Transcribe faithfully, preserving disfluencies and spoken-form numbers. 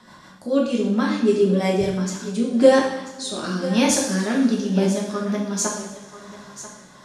Aku di rumah jadi belajar masak juga, soalnya sekarang jadi banyak konten masak